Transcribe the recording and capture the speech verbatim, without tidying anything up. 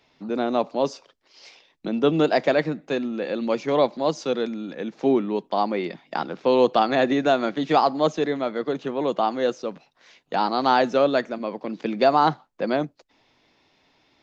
عندنا هنا في مصر من ضمن الاكلات ال- المشهوره في مصر ال- الفول والطعميه. يعني الفول والطعميه دي ده ما فيش واحد مصري ما بياكلش فول وطعميه الصبح. يعني انا عايز اقول لك لما بكون في الجامعه، تمام،